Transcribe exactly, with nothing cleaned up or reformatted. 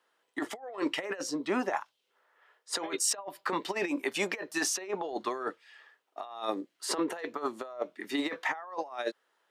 Your four oh one K doesn't do that. So right. It's self-completing. If you get disabled or um, some type of, uh, if you get paralyzed,